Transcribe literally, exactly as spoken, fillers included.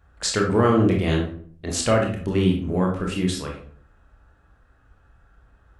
Dexter groaned again and started to bleed more profusely.